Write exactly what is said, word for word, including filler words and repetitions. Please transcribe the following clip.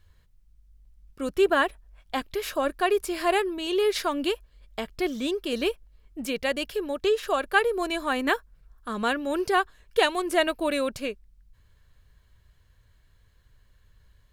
প্রতিবার একটা সরকারি চেহারার মেইলের সঙ্গে একটা লিঙ্ক এলে, যেটা দেখে মোটেই সরকারি মনে হয় না, আমার মনটা কেমন যেন করে ওঠে।